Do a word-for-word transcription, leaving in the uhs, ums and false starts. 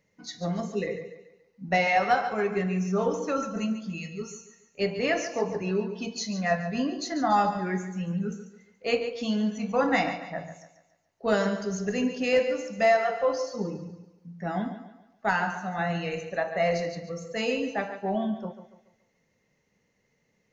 Vamos ler. Bela organizou seus brinquedos e descobriu que tinha vinte e nove ursinhos e quinze bonecas. Quantos brinquedos Bela possui? Então, façam aí a estratégia de vocês, a conta.